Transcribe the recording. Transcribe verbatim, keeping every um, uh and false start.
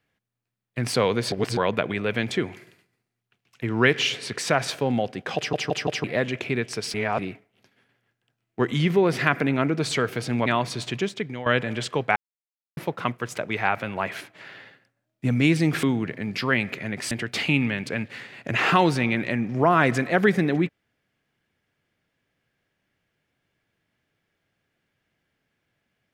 And so this is the world that we live in too. A rich, successful, multicultural, educated society where evil is happening under the surface and what else is to just ignore it and just go back to the wonderful comforts that we have in life. The amazing food and drink and entertainment and, and housing and, and rides and everything that we